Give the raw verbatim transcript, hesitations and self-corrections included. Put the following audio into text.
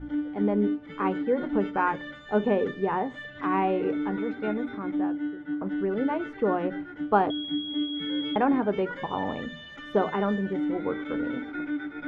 And then I hear the pushback. Okay, yes, I understand this concept. It sounds really nice, Joy, but I don't have a big following, so I don't think this will work for me.